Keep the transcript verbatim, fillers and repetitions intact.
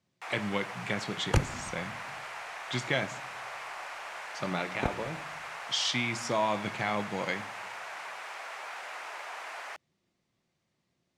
And what? Guess what she has to say. Just guess. Something about a cowboy? She saw the cowboy.